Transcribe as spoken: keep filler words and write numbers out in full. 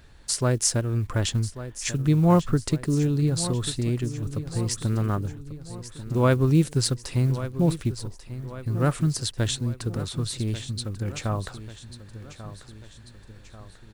slight set of impressions should be more particularly associated with a place than another, though I believe this obtains with most people, in reference especially to the associations of their childhood.